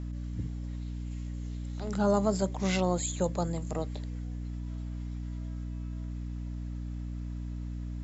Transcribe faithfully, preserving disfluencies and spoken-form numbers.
Голова закружилась, ебаный в рот.